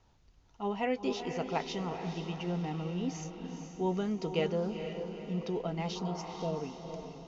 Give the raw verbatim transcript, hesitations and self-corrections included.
Our heritage is a collection of individual memories woven together into a national story.